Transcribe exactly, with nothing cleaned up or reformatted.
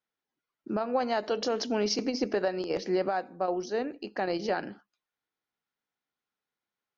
Van guanyar tots els municipis i pedanies, llevat Bausen i Canejan.